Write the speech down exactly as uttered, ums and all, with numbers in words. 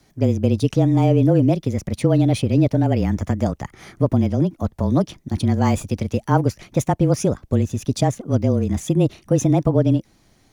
Дали збережиклям најави нови мерки за спречување на ширењето на варијантата Делта. Во понеделник од полноќ, значи на дваесет и трети август, ќе стапи во сила полициски час во делови на Сиднеј кои се најпогодени